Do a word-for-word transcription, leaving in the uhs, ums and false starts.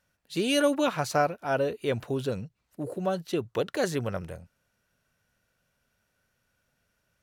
जेरावबो हासार आरो एम्फौजों उखुमा जोबोद गाज्रि मोनामदों।